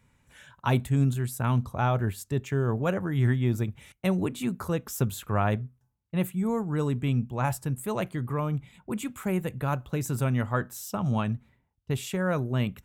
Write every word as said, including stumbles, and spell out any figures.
iTunes or SoundCloud or Stitcher or whatever you're using. And would you click subscribe? And if you're really being blessed and feel like you're growing, would you pray that God places on your heart someone to share a link